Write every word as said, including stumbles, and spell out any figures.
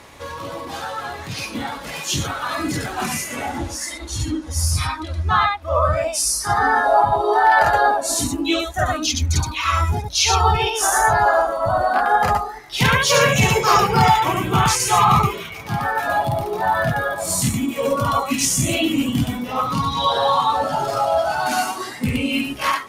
Now that you're under my spell, listen to the sound of my voice. Oh, oh, soon you'll find you don't have a choice. Oh, can't you hear the way of my song? Oh, oh, soon you'll all be singing along. We've got